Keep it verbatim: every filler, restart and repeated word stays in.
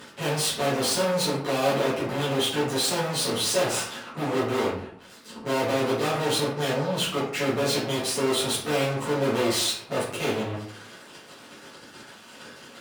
Hence, by the sons of God are to be understood the sons of Seth, who were good, while by the daughters of men, Scripture designates those who sprang from the race of Cain.